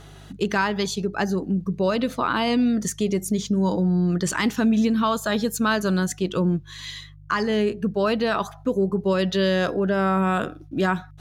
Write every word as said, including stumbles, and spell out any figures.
egal welche, also um Gebäude vor allem. Das geht jetzt nicht nur um das Einfamilienhaus, sage ich jetzt mal, sondern es geht um alle Gebäude, auch Bürogebäude oder ja,